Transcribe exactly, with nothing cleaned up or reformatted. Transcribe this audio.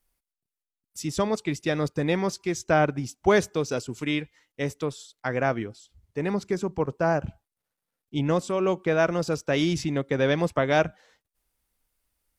si somos cristianos, tenemos que estar dispuestos a sufrir estos agravios. Tenemos que soportar y no solo quedarnos hasta ahí, sino que debemos pagar